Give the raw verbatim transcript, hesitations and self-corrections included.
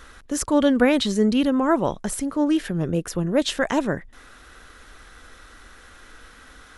This golden branch is indeed a marvel. A single leaf from it makes one rich forever.